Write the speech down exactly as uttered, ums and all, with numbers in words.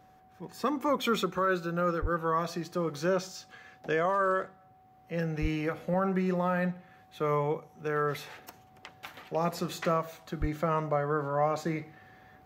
Some folks are surprised to know that River Aussie still exists. They are in the Hornby line, so there's lots of stuff to be found by River Aussie.